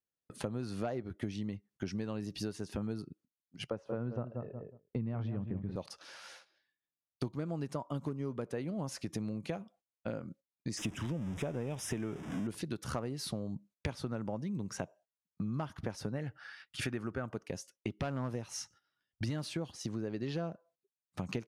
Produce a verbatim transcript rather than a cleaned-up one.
fameuse vibe que j'y mets, que je mets dans les épisodes, cette fameuse, je sais pas, cette fameuse euh, énergie en quelque sorte. Donc même en étant inconnu au bataillon, hein, ce qui était mon cas, euh, et ce qui est toujours mon cas d'ailleurs, c'est le, le fait de travailler son personal branding, donc sa marque personnelle, qui fait développer un podcast, et pas l'inverse. Bien sûr, si vous avez déjà, enfin, quel,